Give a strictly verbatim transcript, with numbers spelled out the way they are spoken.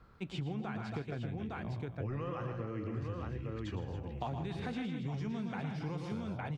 기본도 안 지켰다는 기본도 안 지켰다. 얼마나 많을까요? 이러면서 많을까요? 그렇죠. 아 근데 사실 요즘은 많이 줄었으면 많이